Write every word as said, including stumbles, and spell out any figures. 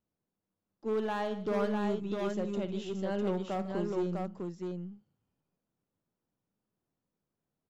Gulai daun ubi is a traditional local cuisine.